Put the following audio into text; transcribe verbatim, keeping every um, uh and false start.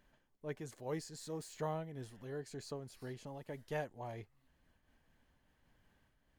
like his voice is so strong and his lyrics are so inspirational. Like I get why